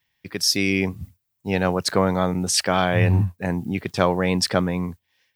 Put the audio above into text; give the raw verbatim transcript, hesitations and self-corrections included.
you could see, you know, what's going on in the sky, and, and you could tell rain's coming